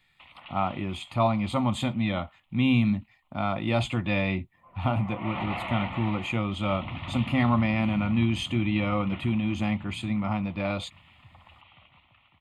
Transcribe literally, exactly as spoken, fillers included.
uh, is telling you. Someone sent me a meme uh, yesterday uh, that that's kind of cool. It shows uh, some cameraman in a news studio and the two news anchors sitting behind the desk.